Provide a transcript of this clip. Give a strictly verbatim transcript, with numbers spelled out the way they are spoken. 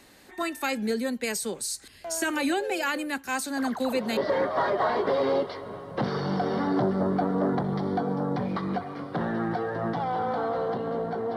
one point five million pesos. Sa ngayon, may anim na kaso na ng COVID nineteen.